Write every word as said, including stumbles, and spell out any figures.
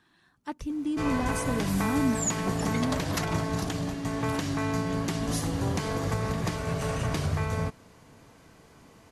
at hindi mula sa laman at buhay na tao.